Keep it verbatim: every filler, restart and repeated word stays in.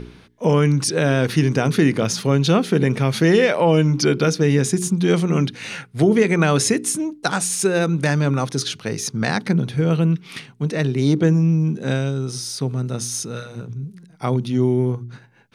Und äh, vielen Dank für die Gastfreundschaft, für den Kaffee und äh, dass wir hier sitzen dürfen. Und wo wir genau sitzen, das äh, werden wir im Laufe des Gesprächs merken und hören und erleben, äh, so man das äh, Audio